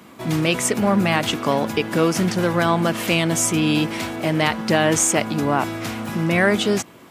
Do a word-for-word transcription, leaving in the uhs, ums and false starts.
makes it more magical. It goes into the realm of fantasy, and that does set you up. Marriages